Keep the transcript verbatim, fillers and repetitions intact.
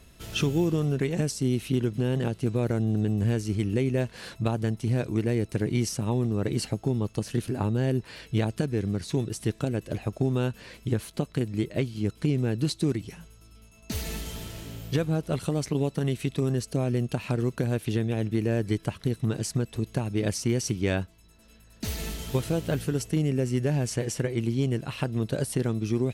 شغور رئاسي في لبنان اعتبارا من هذه الليلة بعد انتهاء ولاية الرئيس عون ورئيس حكومة تصريف الأعمال، يعتبر مرسوم استقالة الحكومة يفتقد لأي قيمة دستورية. جبهة الخلاص الوطني في تونس تعلن تحركها في جميع البلاد لتحقيق ما أسمته التعبئة السياسية. وفاة الفلسطيني الذي دهس إسرائيليين الأحد متأثرا بجروح